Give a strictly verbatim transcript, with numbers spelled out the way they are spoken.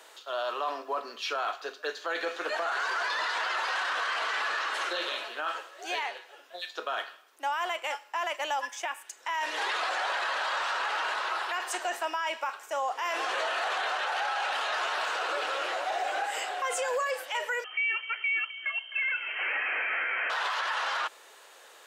uh, long wooden shaft. It, it's very good for the back. Digging, you know? Yeah. Lift the bag. No, I like a, I like a long shaft. Um, not so good for my back though. Um, has your wife ever...